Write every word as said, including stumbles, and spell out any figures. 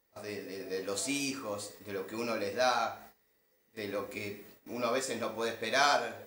de, de, de los hijos, de lo que uno les da, de lo que uno a veces no puede esperar,